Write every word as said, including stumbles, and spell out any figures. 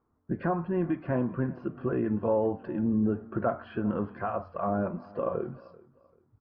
The company became principally involved in the production of cast iron stoves.